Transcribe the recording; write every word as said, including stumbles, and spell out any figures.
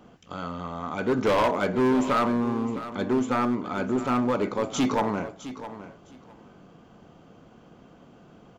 Uh, I don't jog. I do some. I do some. I do some what they call qigong.